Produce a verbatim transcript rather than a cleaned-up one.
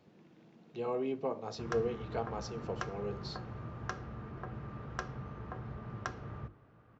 Dondre bought Nasi Goreng Ikan Masin For Florence